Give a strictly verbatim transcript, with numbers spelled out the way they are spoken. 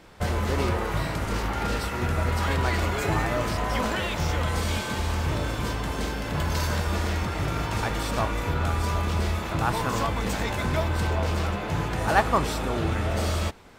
I like how I'm still ordering.